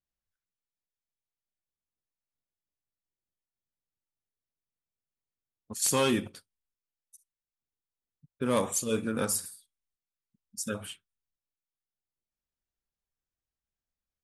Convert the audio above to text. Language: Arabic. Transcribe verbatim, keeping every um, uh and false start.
اوفسايد. طلع اوفسايد للاسف. ما سابش.